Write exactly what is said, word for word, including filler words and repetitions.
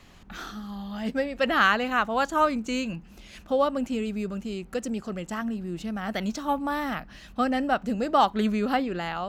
อ๋อ ไม่มีปัญหาเลยค่ะ เพราะว่าชอบจริง ๆ เพราะว่าบางทีรีวิว บางทีก็จะมีคนไปจ้างรีวิวใช่ไหม แต่นี่ชอบมาก เพราะฉะนั้นแบบถึงไม่บอกรีวิวให้อยู่แล้ว